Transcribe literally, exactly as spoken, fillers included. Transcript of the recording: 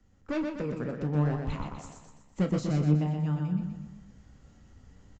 "Great favourite of the royal pets," said the shaggy man, yawning.